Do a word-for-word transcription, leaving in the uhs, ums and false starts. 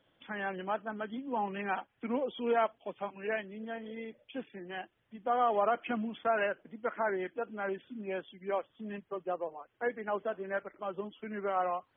ဆိုင်ရာမြန်မာသံမကြီးဦးအောင်လင်းကသူတို့အစိုးရဖော်ဆောင်နေတဲ့ငြိမ်းချမ်းရေးဖြစ်စဉ်နဲ့ဒီဘက်ကဝါဒဖြန့်မှုစတဲ့ပဋိပက္ခတွေပြဿနာတွေရှိနေရဆိုပြီးတော့ရှင်းလင်းပြောကြားသွားပါတယ်။အဲဒီနောက်ဆက်တွဲနဲ့ပထမဆုံးဆွေးနွေးပွဲကတော့